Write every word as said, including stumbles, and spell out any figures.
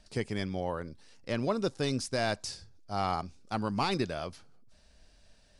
kicking in more. And, and one of the things that um, I'm reminded of